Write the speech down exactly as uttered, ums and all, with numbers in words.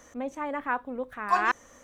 ไม่ใช่นะคะคุณลูกค้า